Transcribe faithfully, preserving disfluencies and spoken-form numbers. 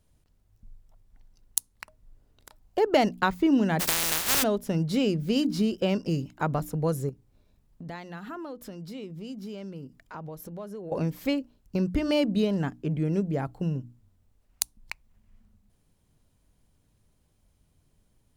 Eben Afimuna Hamilton G V G M A Abasibose. Dinah Hamilton G V G M A Abasibose wo mfe mpeme bien na aduonu biako mu.